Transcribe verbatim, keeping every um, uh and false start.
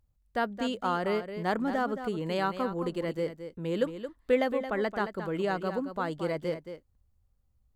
தப்தி ஆறு நர்மதாவுக்கு இணையாக ஓடுகிறது, மேலும் பிளவு பள்ளத்தாக்கு வழியாகவும் பாய்கிறது.